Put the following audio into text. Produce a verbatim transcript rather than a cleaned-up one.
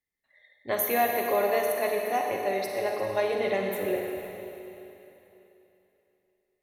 Nazioarteko ordezkaritza eta bestelako gaien erantzule.